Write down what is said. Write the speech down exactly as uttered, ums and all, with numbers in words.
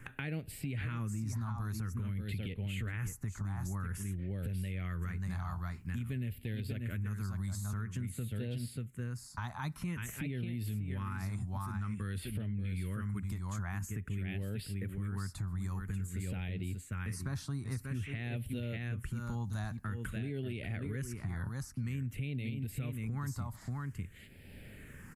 I don't see how these numbers are going to get drastically worse than they are right now. Even if there's like another resurgence of this, I, I can't see a reason why the numbers from New York would get drastically worse if we were to reopen society, especially if you have the people that are clearly at risk here maintaining the self-quarantine.